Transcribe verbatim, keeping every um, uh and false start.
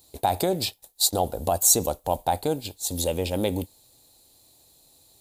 package. Sinon, ben, bâtissez votre propre package si vous n'avez jamais goûté.